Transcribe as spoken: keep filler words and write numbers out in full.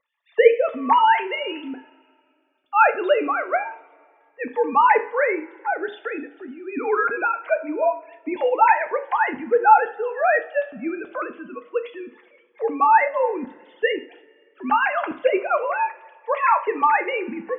Think of my name. I delay my wrath, and for my praise I restrain it for you, in order to not cut you off. Behold, I have refined you, but not as silver. I have tested you in the furnaces of affliction. For my own sake, for my own sake I will act. For how can my name be forgotten?